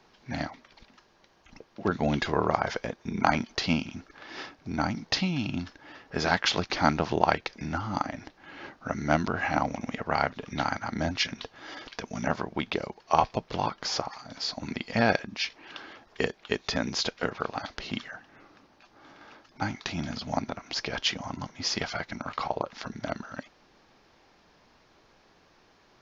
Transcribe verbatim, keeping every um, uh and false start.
Now, we're going to arrive at nineteen. nineteen is actually kind of like nine. Remember how when we arrived at nine, I mentioned that whenever we go up a block size on the edge, it, it tends to overlap here. nineteen is one that I'm sketchy on. Let me see if I can recall it from memory.